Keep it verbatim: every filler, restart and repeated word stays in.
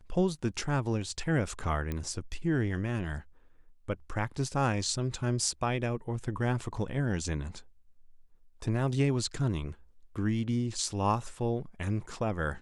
posed the traveler's tariff card in a superior manner, but practiced eyes sometimes spied out orthographical errors in it. Thénardier was cunning, greedy, slothful, and clever.